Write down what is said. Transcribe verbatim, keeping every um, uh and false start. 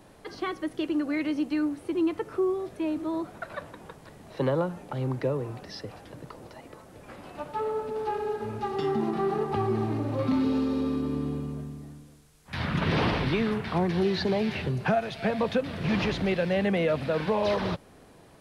Much chance of escaping the weird as you do sitting at the cool table. Fenella, I am going to sit at the cool table. You are an hallucination. Harris Pemberton, you just made an enemy of the wrong...